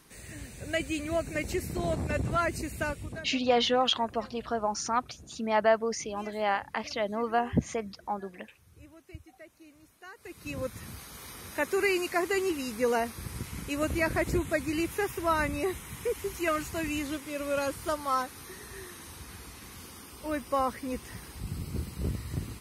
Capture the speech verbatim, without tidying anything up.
На денек, на часок, на два часа. Куда... Julia George remporte l'épreuve en simple, Timea Babos et Andrea Akhlanova celle en double. И вот эти такие места, такие вот, которые я никогда не видела. И вот я хочу поделиться с вами тем, что вижу первый раз сама. Ой, пахнет.